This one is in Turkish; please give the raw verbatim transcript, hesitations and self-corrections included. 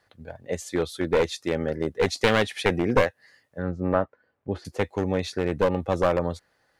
Yani S E O'suydu, H T M L'iydi. H T M L hiçbir şey değil de en azından bu site kurma işleriydi, onun pazarlaması.